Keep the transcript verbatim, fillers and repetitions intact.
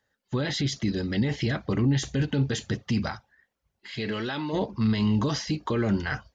Fue asistido en Venecia por un experto en perspectiva, Gerolamo Mengozzi Colonna.